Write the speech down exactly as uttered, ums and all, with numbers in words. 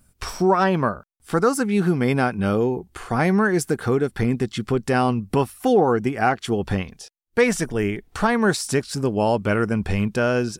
primer. For those of you who may not know, primer is the coat of paint that you put down before the actual paint. Basically, primer sticks to the wall better than paint does,